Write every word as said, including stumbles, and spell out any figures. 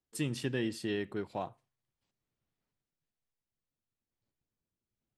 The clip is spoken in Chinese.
近期的一些规划。